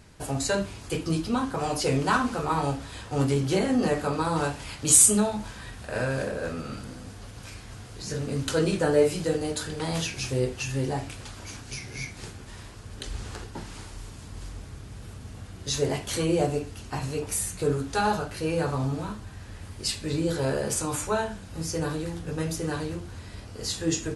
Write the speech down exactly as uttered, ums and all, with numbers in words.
fonctionne techniquement, comment on tient une arme, comment on, on dégaine, comment... Euh, mais sinon, euh, je dirais, une chronique dans la vie d'un être humain, je, je vais, je vais la... Je, je, je vais la créer avec, avec ce que l'auteur a créé avant moi. Et je peux lire euh, cent fois un scénario, le même scénario. Je peux, je peux